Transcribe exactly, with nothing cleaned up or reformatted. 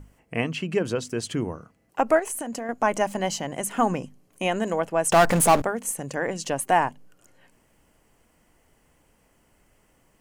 And she gives us this tour. A birth center, by definition, is homey, and the Northwest Arkansas Birth Center is just that.